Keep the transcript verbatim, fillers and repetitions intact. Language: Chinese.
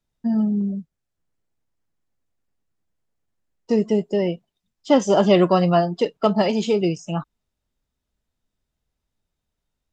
嗯，对对对，确实，而且如果你们就跟朋友一起去旅行啊。